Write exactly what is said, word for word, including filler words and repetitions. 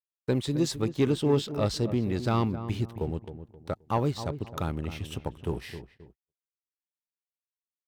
تمہِ سٕندِس ؤکیٖلس اوس اعصابی نظام بِہِتھ گومُت تہٕ اوے سپُد کامہِ نِش سُبکدوش۔